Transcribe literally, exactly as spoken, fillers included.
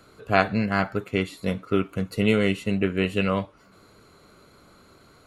The patent applications include continuation, divisional